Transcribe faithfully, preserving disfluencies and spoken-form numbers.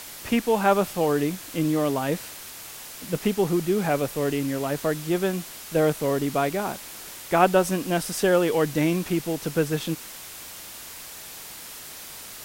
people have authority in your life, the people who do have authority in your life are given their authority by God. God doesn't necessarily ordain people to positions